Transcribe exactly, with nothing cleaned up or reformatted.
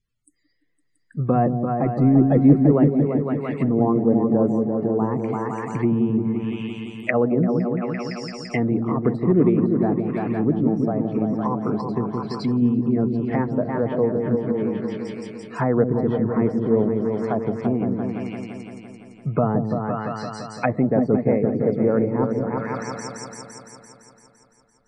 But I do, I do feel like in the long run it does lack the elegance and the opportunity that the original Sidechains offers to see, you know, to pass that threshold into a high repetition, high skill type of game. But I think that's okay because we already have some.